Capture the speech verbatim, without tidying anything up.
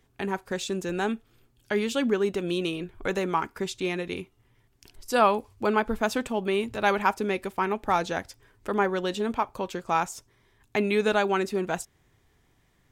and have Christians in them are usually really demeaning, or they mock Christianity. So, when my professor told me that I would have to make a final project for my religion and pop culture class, I knew that I wanted to invest.